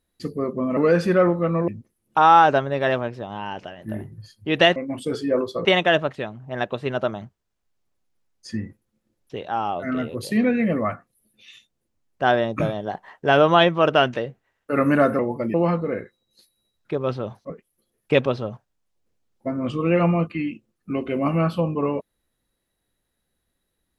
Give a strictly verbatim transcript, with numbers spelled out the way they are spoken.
se puede poner. Voy a decir algo que no lo... Ah, también tiene calefacción. Ah, está bien, está bien. Sí, sí. ¿Y ustedes Pero no sé si ya lo saben. tienen calefacción en la cocina también? Sí, Sí, ah, ok, en la ok. cocina y en el baño. Está bien, está bien. La, la dos más importante. Pero mira, te lo caliente. No vas a creer. ¿Qué pasó? Oye, ¿Qué pasó? cuando nosotros llegamos aquí, lo que más me asombró